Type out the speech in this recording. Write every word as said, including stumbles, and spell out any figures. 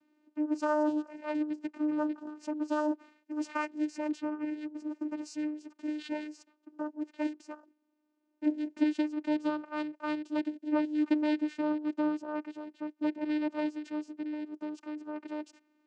It was all and was the cool clothes and was all. It was hardly essential, and it was nothing but a series of cliches, but with capes on. And cliches with capes on, and, and like, like you can make a show with those archetypes, like, like any of those shows have been made with those kinds of archetypes.